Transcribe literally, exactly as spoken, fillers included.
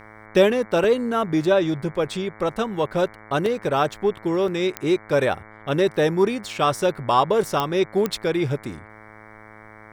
તેણે તરૈનના બીજા યુદ્ધ પછી પ્રથમ વખત અનેક રાજપૂત કુળોને એક કર્યા અને તૈમુરીદ શાસક બાબર સામે કૂચ કરી હતી.